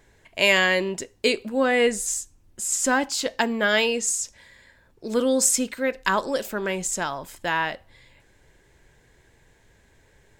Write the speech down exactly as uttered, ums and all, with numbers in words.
And it was such a nice little secret outlet for myself that